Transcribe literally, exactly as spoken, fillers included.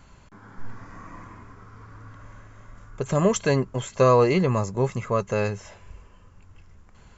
потому что устала или мозгов не хватает